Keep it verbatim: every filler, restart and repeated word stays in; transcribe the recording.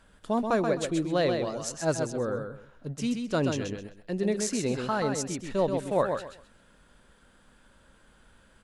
The swamp by which we lay was, as it were, a deep dungeon, and an exceeding high and steep hill before it.